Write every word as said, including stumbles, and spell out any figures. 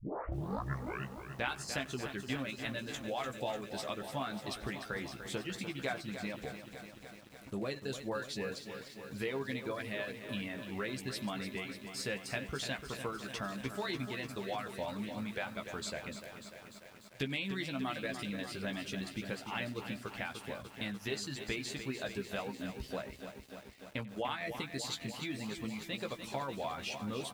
That's essentially what they're doing, and then this waterfall with this other funds is pretty crazy. So just to give you guys an example, the way that this works is they were going to go ahead and raise this money. They said ten percent preferred return. Before I even get into the waterfall, let me, let me back up for a second. The main reason I'm not investing in this, as I mentioned, is because I am looking for cash flow. And this is basically a development play. And why I think this is confusing is when you think of a car wash, most